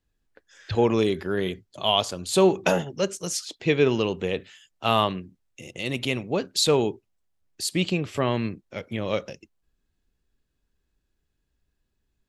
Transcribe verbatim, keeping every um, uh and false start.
Totally agree. Awesome. So let's, let's pivot a little bit. Um, and again, what, so speaking from, uh, you know, uh,